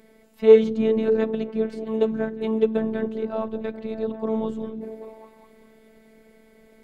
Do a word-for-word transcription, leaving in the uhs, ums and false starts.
Phage D N A replicates independently of the bacterial chromosome.